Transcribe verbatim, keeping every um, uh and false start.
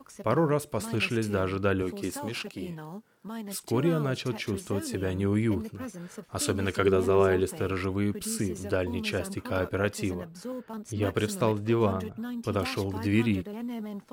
Пару раз послышались даже далекие смешки. Вскоре я начал чувствовать себя неуютно, особенно когда залаяли сторожевые псы в дальней части кооператива. Я привстал с дивана, подошел к двери.